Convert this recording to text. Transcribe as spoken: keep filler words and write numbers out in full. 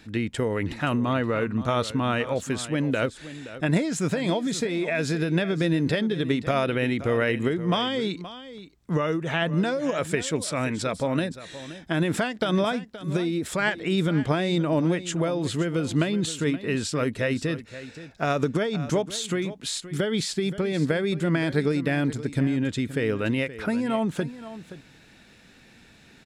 detouring down my road and past my office window. And here's the thing, obviously, as it had never been intended to be part of any parade route, my road had no official signs up on it. And in fact, unlike the flat, even plain on which Wells River's Main Street is located, uh, the grade drops street very steeply and very dramatically down to the community field. And yet, clinging on for